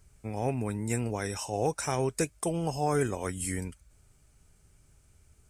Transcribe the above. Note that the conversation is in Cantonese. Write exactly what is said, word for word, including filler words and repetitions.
我們認為可靠的公開來源